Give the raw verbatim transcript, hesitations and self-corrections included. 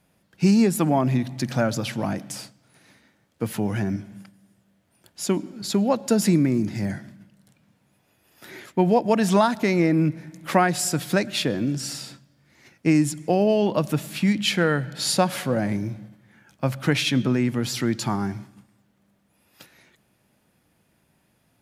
He is the one who declares us right before him. So, so what does he mean here? Well, what, what is lacking in Christ's afflictions is all of the future suffering of Christian believers through time.